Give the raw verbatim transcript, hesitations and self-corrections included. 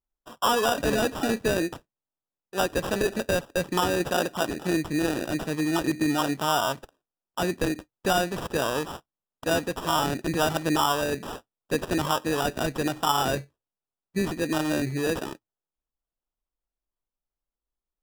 I like, I like to say, like, if somebody, if, if my dad had it came to me and said, we want you to do nine tasks, I would say, do I have the skills, do I have the time, and do I have the knowledge that's going to help you, like, identify who's a good member and who isn't?